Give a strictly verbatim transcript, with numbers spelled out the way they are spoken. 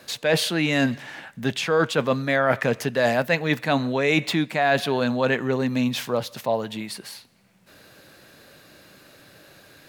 especially in the church of America today. I think we've come way too casual in what it really means for us to follow Jesus.